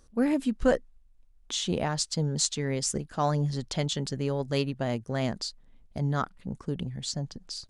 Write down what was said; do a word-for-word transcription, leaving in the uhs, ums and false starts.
"Where have you put—" she asked him mysteriously, calling his attention to the old lady by a glance, and not concluding her sentence.